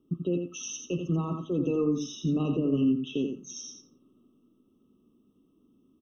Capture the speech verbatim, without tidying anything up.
Dix is not for those meddling kids.